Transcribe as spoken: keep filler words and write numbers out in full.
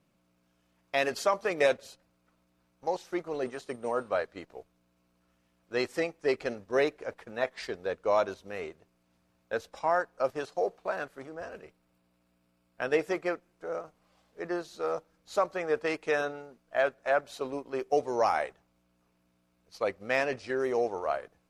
And it's something that's most frequently just ignored by people. They think they can break a connection that God has made as part of his whole plan for humanity. And they think it uh, it is uh, something that they can ad- absolutely override. It's like managerial override.